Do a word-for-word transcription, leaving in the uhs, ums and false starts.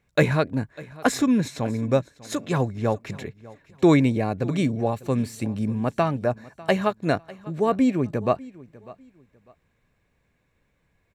ꯑꯩꯍꯥꯛꯅ ꯑꯁꯨꯝꯅ ꯁꯥꯎꯅꯤꯡꯕ ꯁꯨꯛꯌꯥꯎ-ꯌꯥꯎꯈꯤꯗ꯭ꯔꯤ꯫ ꯇꯣꯏꯅ ꯌꯥꯗꯕꯒꯤ ꯋꯥꯐꯝꯁꯤꯡꯒꯤ ꯃꯇꯥꯡꯗ ꯑꯩꯍꯥꯛꯅ ꯋꯥꯕꯤꯔꯣꯏꯗꯕ